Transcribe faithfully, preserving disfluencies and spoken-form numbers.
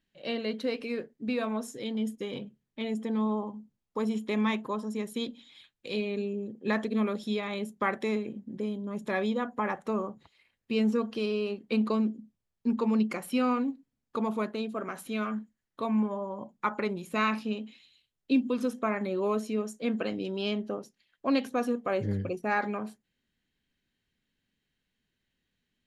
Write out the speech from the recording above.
El hecho de que vivamos en este, en este nuevo pues, sistema de cosas y así, el- la tecnología es parte de, de nuestra vida para todo. Pienso que en, con- en comunicación, como fuente de información, como aprendizaje, impulsos para negocios, emprendimientos, un espacio para Mm, expresarnos.